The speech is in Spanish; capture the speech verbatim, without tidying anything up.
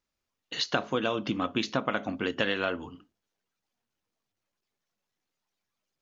Esta fue la última pista para completar el álbum.